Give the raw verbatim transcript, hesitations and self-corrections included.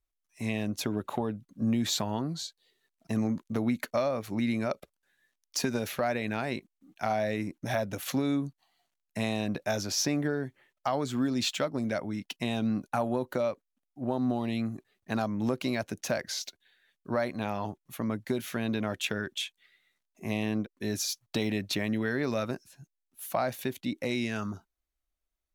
and to record new songs. And the week of leading up to the Friday night, I had the flu. And as a singer, I was really struggling that week. And I woke up one morning and I'm looking at the text right now from a good friend in our church. And it's dated January eleventh, five fifty a.m.